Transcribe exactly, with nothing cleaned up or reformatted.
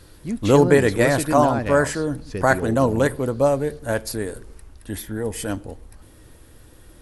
A little bit of gas column pressure, practically no liquid above it. That's it. Just real simple.